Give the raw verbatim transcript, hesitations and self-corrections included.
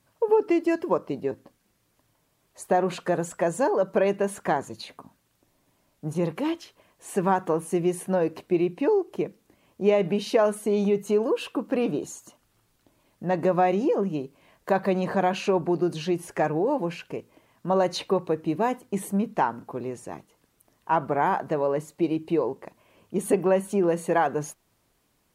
Вот идет, вот идет. Старушка рассказала про это сказочку. Дергач сватался весной к Перепелке и обещался ее телушку привезть. Наговорил ей, как они хорошо будут жить с коровушкой, молочко попивать и сметанку лизать. Обрадовалась Перепелка и согласилась радостно.